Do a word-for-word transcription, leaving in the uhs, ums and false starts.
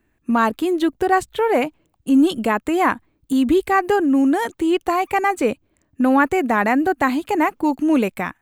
ᱢᱟᱨᱠᱤᱱ ᱡᱩᱠᱛᱚᱨᱟᱥᱴᱨᱚ ᱨᱮ ᱤᱧᱤᱡ ᱜᱟᱛᱮᱭᱟᱜ ᱤ ᱵᱷᱤ ᱠᱟᱨ ᱫᱚ ᱱᱩᱱᱟᱹᱜ ᱛᱷᱤᱨ ᱛᱟᱦᱮᱸ ᱠᱟᱱᱟ ᱡᱮ ᱱᱚᱶᱟᱛᱮ ᱫᱟᱲᱟᱱ ᱫᱚ ᱛᱟᱦᱮᱸ ᱠᱟᱱᱟ ᱠᱩᱠᱢᱩ ᱞᱮᱠᱟ ᱾